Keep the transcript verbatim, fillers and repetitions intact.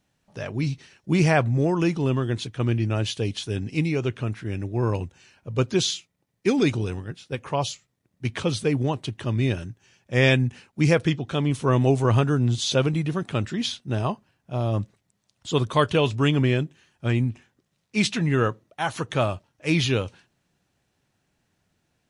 that we we have more legal immigrants that come into the United States than any other country in the world. But this illegal immigrants that cross because they want to come in, and we have people coming from over one hundred seventy different countries now. Um, so the cartels bring them in. I mean, Eastern Europe, Africa, Asia.